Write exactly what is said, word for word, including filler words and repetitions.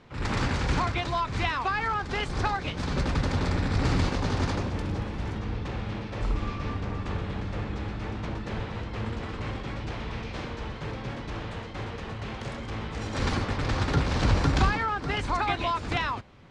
Target locked down! Fire on this target! Fire on this target! Target locked down!